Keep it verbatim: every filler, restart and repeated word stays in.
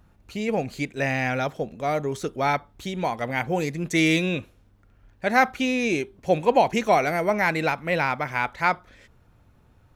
พี่ผมคิดแล้วแล้วผมก็รู้สึกว่าพี่เหมาะกับงานพวกนี้จริงๆแล้วถ้าพี่ผมก็บอกพี่ก่อนแล้วไงว่างานนี้รับไม่รับอะครับถ้า